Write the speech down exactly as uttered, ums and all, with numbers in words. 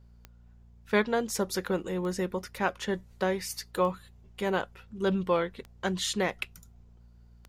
Ferdinand subsequently was able to capture Diest, Goch, Gennep, Limburg and Schenk.